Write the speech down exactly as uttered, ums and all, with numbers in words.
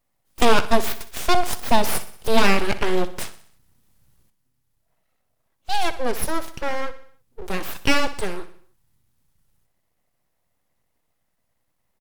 Er ist fünfzig Jahre alt. Jednosówko das Auto.